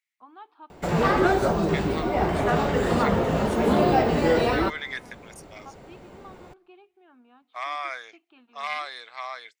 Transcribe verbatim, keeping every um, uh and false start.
Onlar tatlı. Böyle getirmesi lazım. Tatlıyı bizim almamız gerekmiyor mu ya? Hayır. Hayır, hayır.